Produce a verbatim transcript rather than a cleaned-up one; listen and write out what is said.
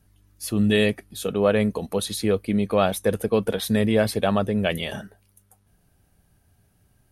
Zundeek zoruaren konposizio kimikoa aztertzeko tresneria zeramaten gainean.